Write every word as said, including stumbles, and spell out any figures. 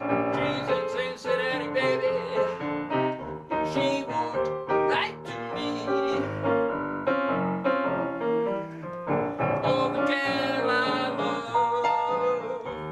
She's in Cincinnati, baby. She won't write to me. All the gal I love